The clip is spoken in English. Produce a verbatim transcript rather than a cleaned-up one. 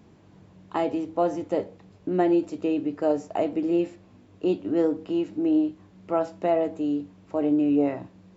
I deposited money today because I believe it will give me prosperity for the new year.